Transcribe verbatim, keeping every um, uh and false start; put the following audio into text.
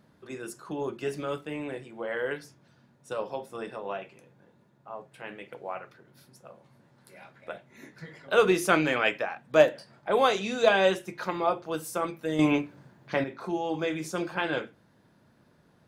It'll be this cool gizmo thing that he wears, so hopefully he'll like it. I'll try and make it waterproof. So, yeah, okay. But it'll be something like that. But I want you guys to come up with something kind of cool, maybe some kind of